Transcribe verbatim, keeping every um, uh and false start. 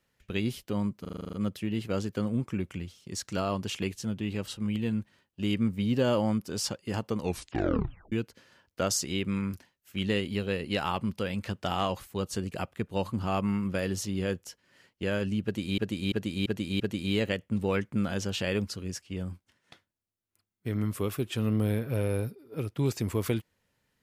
spricht und äh, natürlich war sie dann unglücklich, ist klar, und das schlägt sie natürlich aufs Familienleben wieder und es hat dann oft geführt, dass eben viele ihre ihr Abenteuer in Katar auch vorzeitig abgebrochen haben, weil sie halt ja lieber die Ehe, die Ehe, die Ehe, die Ehe, die Ehe retten wollten, als eine Scheidung zu riskieren. Wir haben im Vorfeld schon einmal, äh, oder du hast im Vorfeld